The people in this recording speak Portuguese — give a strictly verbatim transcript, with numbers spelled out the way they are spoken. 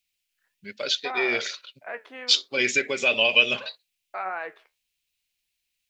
Me faz querer Ah, é que conhecer coisa nova, não. ah, é que